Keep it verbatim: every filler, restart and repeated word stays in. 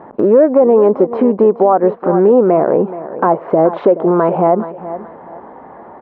"You're getting into too deep waters for me, Mary," I said, shaking my head.